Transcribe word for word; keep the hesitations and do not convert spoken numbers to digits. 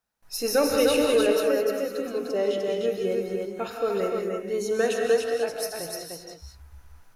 Ces impressions relatives à photomontage deviennent, parfois même, des images presque abstraites.